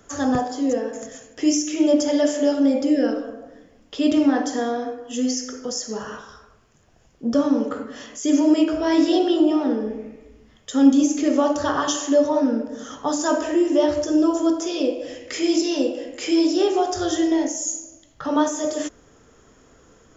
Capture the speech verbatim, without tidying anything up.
nature, puisqu'une telle fleur n'est dure qu'est du matin jusqu'au soir. Donc, si vous me croyez mignonne, tandis que votre âge fleuronne en sa plus verte nouveauté, cueillez, cueillez votre jeunesse comme à cette